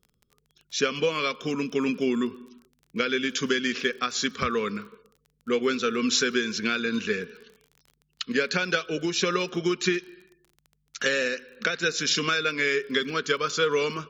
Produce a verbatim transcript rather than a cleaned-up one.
Siyambonga kakhulu uNkulunkulu ngaleli thuba elihle asipha lona lokwenza lo msebenzi ngalendlela. Ngiyathanda ukusho lokhu ukuthi eh kade sishumayela ngencwadi yabaseRoma